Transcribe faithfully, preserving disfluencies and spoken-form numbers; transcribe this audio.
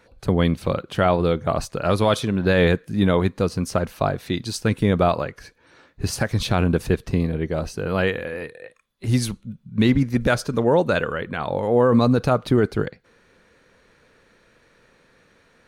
to Wayne Foote, travel to Augusta. I was watching him today. Hit, you know, hit those inside five feet. Just thinking about like his second shot into fifteen at Augusta. Like he's maybe the best in the world at it right now, or, or among the top two or three.